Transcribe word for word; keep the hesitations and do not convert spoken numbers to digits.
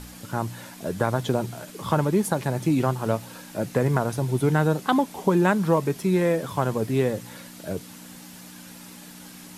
هم دعوت شدن. خانواده سلطنتی ایران حالا در این مراسم حضور ندارن، اما کلا رابطه خانواده